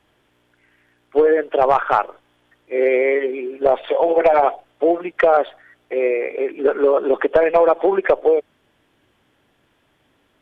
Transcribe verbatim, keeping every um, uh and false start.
pueden trabajar. Eh, las obras públicas, eh, lo, lo, los que están en obra pública pueden